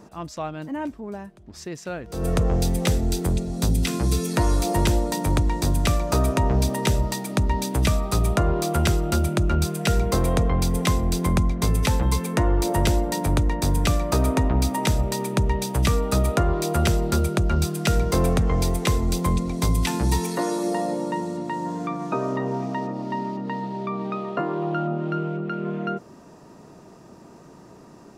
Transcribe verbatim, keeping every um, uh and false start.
I'm Simon. And I'm Paula. We'll see you soon.